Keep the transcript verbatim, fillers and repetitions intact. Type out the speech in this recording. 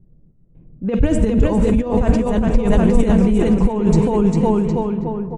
The president of your party and recently called, called, called, called, called.